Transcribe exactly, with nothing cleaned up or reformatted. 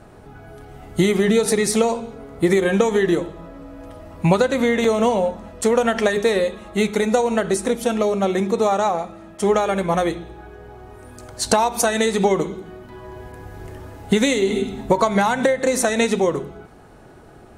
ఈ వీడియో సిరీస్లో ఇది రెండో వీడియో. మొదటి వీడియోను చూడనట్లయితే ఈ క్రింద ఉన్న డిస్క్రిప్షన్లో ఉన్న లింక్ ద్వారా చూడాలని మనవి. స్టాప్ సైనేజ్ బోర్డు, ఇది ఒక మ్యాండేటరీ సైనేజ్ బోర్డు.